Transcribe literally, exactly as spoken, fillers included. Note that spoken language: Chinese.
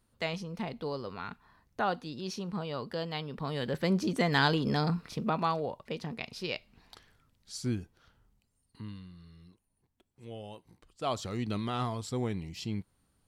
担心太多了吗？到底异性朋友跟男女朋友的分际在哪里呢？请帮帮我，非常感谢。是，嗯，我不知道小玉的妈身为女性